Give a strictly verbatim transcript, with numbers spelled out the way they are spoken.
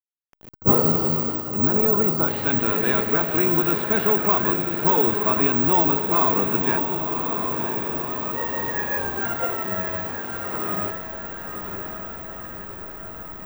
In many a research center, they are grappling with a special problem posed by the enormous power of the jet.